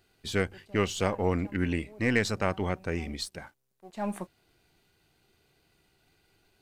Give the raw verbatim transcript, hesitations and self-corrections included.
jossa on yli neljäsataatuhatta ihmistä.